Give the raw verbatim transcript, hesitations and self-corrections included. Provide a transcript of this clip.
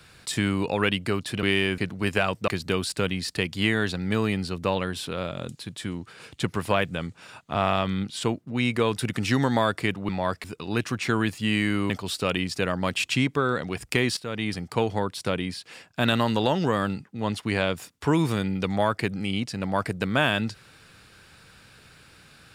to already go to the with it without, because those studies take years and millions of dollars uh, to to to provide them. Um, so we go to the consumer market. We market literature review, clinical studies that are much cheaper, and with case studies and cohort studies. And then on the long run, once we have proven the market need and the market demand,